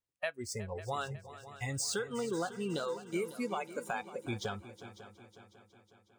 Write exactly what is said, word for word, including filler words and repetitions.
every single one, and certainly let me know if you like the fact that we jump.